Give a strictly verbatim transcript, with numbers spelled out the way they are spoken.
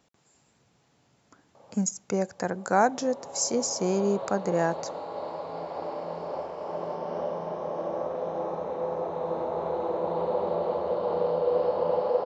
инспектор гаджет все серии подряд